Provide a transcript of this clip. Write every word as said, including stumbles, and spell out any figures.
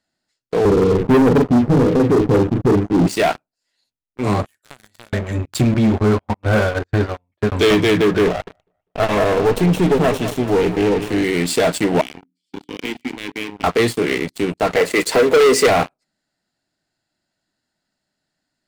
呃，连我的皮肤都可以可以去对付一下，啊，看一下里面金碧辉煌的这种这种。对对对对。呃，我进去的话，其实我也没有去下去玩，所以去那边拿杯水，就大概去参观一下。